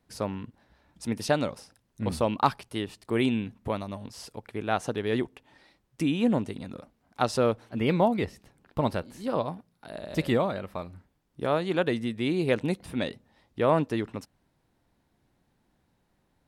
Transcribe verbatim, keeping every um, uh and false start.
som, som inte känner oss mm. och som aktivt går in på en annons och vill läsa det vi har gjort. Det är ju någonting ändå. Alltså, det är magiskt på något sätt. Ja. Eh, Tycker jag i alla fall. Jag gillar det. Det är helt nytt för mig. Jag har inte gjort något